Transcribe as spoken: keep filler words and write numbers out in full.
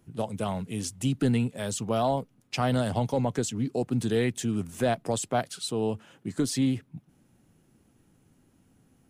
lockdown is deepening as well. China and Hong Kong markets reopened today to that prospect, so we could see